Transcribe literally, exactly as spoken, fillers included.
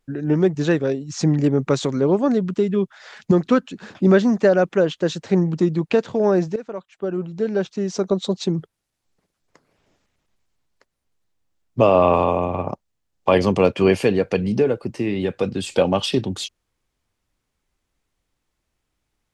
Le, le mec, déjà, il va, il s'est- il est même pas sûr de les revendre, les bouteilles d'eau. Donc, toi, tu, imagine, tu es à la plage, tu achèterais une bouteille d'eau quatre euros en S D F alors que tu peux aller au Lidl l'acheter cinquante centimes. Bah, par exemple, à la Tour Eiffel, il n'y a pas de Lidl à côté, il n'y a pas de supermarché. Donc, si